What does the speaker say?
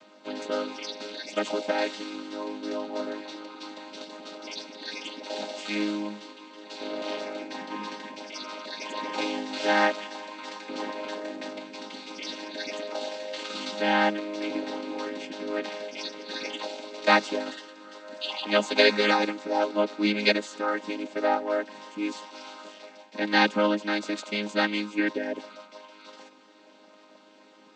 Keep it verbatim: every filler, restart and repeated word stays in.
Special thank you, no real work. You that that maybe one more should do it. Gotcha. We also get a good item for that look. We even get a star kitty for that work. Jeez. And that total is nine sixteen, so that means you're dead.